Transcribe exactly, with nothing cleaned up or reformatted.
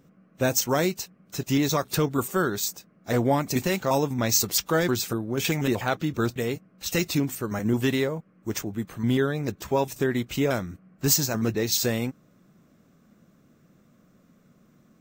That's right, today is October first. I want to thank all of my subscribers for wishing me a happy birthday. Stay tuned for my new video, which will be premiering at twelve thirty p m This is Amadeus saying,